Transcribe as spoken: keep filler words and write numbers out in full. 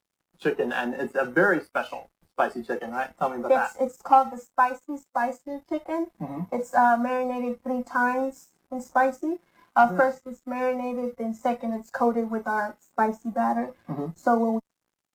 chicken, and it's a very special spicy chicken, right? Tell me about it's, that. It's called the spicy spicy chicken. Mm-hmm. It's uh, marinated three times in spicy. Uh, mm-hmm. First it's marinated, then second it's coated with our spicy batter. Mm-hmm. So when we